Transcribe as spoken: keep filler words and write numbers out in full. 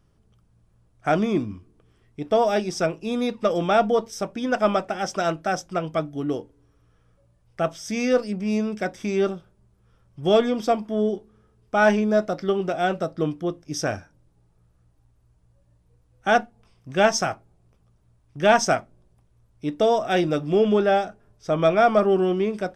Hamim. Ito ay isang init na umabot sa pinakamataas na antas ng paggulo. Tafsir Ibn Kathir, Volume ten, Pahina tatlong daan tatlumput isa. At gasak. Gasak. Ito ay nagmumula sa mga maruruming